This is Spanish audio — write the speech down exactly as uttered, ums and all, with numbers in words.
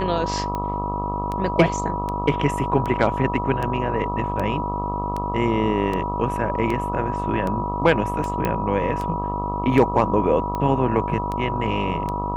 menos me cuesta. Es, es que sí es complicado. Fíjate que una amiga de, de Efraín, eh, o sea, ella estaba estudiando, bueno, está estudiando eso, y yo cuando veo todo lo que tiene